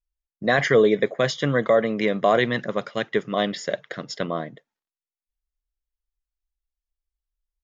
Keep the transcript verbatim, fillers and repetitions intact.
Naturally, the question regarding the embodiment of a collective mindset comes to mind.